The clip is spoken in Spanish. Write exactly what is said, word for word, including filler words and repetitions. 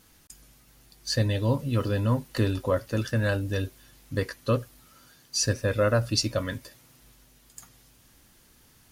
Se negó y ordenó que el cuartel general del "Vector" se cerrara físicamente.